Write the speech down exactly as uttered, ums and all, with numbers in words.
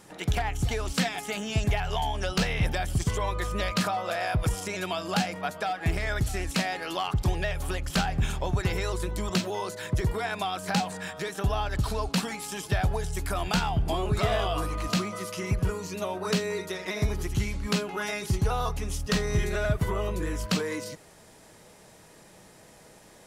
The cat still dancing, he ain't got long to live. That's the strongest neck collar I ever seen in my life. I thought Inheritance had it locked on Netflix. I over the hills and through the woods to grandma's house. There's a lot of cloaked creatures that wish to come out. Oh yeah, with it, cause we just keep losing our way. The aim is to keep you in range so y'all can stay. You're not from this place.